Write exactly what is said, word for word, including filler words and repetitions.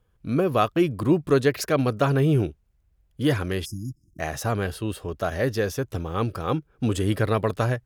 میں واقعی group projects کا مداح نہیں ہوں۔ یہ ہمیشہ ایسا محسوس ہوتا ہے جیسے تمام کام مجھے ہی کرنا پڑتا ہے۔